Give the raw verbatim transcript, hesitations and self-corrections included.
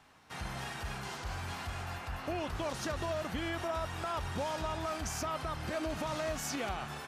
O torcedor vibra na bola lançada pelo Valência.